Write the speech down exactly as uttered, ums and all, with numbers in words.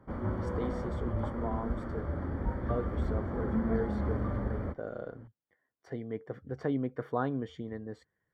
stasis or use bombs to hug yourself, or if you're very skilled, you can make the that's how you make the that's how you make the flying machine in this